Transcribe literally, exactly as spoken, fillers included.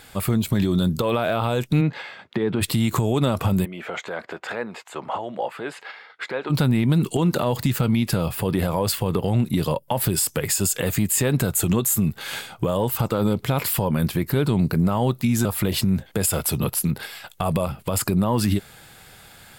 fünf Millionen Dollar erhalten. Der durch die Corona-Pandemie verstärkte Trend zum Homeoffice stellt Unternehmen und auch die Vermieter vor die Herausforderung, ihre Office-Spaces effizienter zu nutzen. Valve hat eine Plattform entwickelt, um genau diese Flächen besser zu nutzen. Aber was genau sie hier